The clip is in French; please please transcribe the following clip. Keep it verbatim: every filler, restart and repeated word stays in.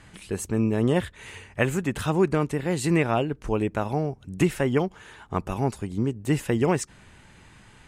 la semaine dernière. Elle veut des travaux d'intérêt général pour les parents défaillants. Un parent entre guillemets défaillant. Est-ce